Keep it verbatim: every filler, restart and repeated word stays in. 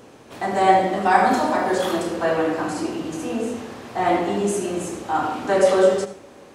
And then environmental factors come into play when it comes to E D Cs, and E D Cs, um, the exposure to